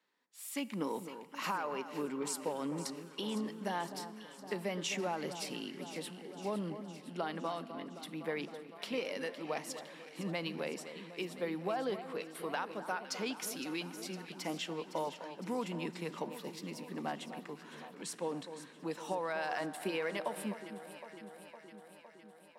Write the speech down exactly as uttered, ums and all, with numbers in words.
signal how it would respond in that eventuality, because one line of argument, to be very clear, that the West in many ways is very well equipped for that, but that takes you into the potential of a broader nuclear conflict, and as you can imagine, people respond with horror and fear, and it often